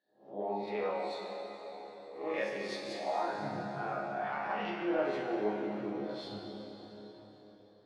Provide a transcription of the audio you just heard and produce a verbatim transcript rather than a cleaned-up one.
long tails. Well, yeah, it's, it's hard. Uh, how did you do it out as you were working through this?